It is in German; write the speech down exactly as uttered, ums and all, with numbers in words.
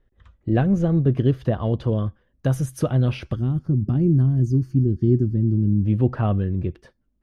Langsam begriff der Autor, dass es zu einer Sprache beinahe so viele Redewendungen wie Vokabeln gibt.